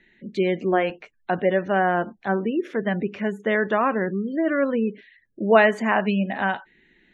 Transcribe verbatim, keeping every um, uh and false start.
did like a bit of a, a leave for them because their daughter literally was having a